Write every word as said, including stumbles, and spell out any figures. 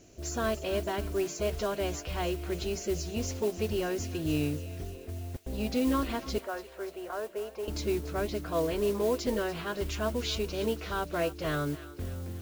Site Airbag Reset dot S K produces useful videos for you. You do not have to go through the O B D two protocol anymore to know how to troubleshoot any car breakdown.